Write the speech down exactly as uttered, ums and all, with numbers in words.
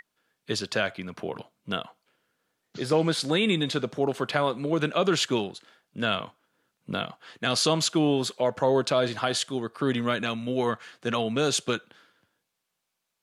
is attacking the portal? No. Is Ole Miss leaning into the portal for talent more than other schools? No. No. Now, some schools are prioritizing high school recruiting right now more than Ole Miss, but